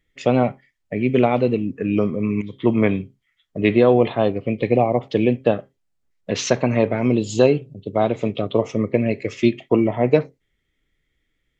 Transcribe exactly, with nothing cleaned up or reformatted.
فانا اجيب العدد ال- اللي المطلوب منه. دي دي اول حاجه. فانت كده عرفت اللي انت السكن هيبقى عامل ازاي، هتبقى عارف انت هتروح في مكان هيكفيك كل حاجه.